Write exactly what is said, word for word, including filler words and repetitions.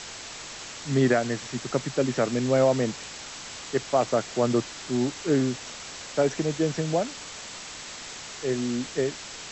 Mira, necesito capitalizarme nuevamente. ¿Qué pasa cuando tú, eh, sabes quién es Jensen Huang? El, el-